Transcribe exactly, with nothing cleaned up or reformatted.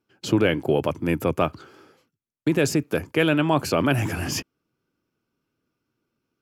sudenkuopat, niin tota, miten sitten, kelle ne maksaa, meneekö ne